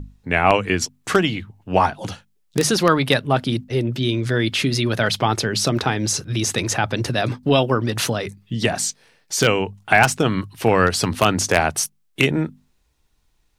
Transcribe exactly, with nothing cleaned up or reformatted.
now is pretty wild. This is where we get lucky in being very choosy with our sponsors. Sometimes these things happen to them while we're mid-flight. Yes. So I asked them for some fun stats. In